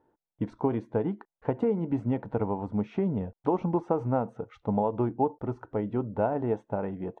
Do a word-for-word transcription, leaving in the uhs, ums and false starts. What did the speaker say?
И вскоре старик, хотя и не без некоторого возмущения, должен был сознаться, что молодой отпрыск пойдет далее старой ветви.